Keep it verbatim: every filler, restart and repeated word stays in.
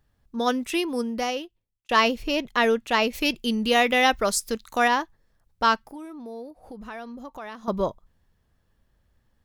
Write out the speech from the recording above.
মন্ত্ৰী মুণ্ডাই ট্ৰাইফেড আৰু ট্ৰাইফেড ইণ্ডিয়াৰ দ্বাৰা প্ৰস্তুত কৰা পাকুৰ মৌও শুভাৰম্ভ কৰা হ'ব।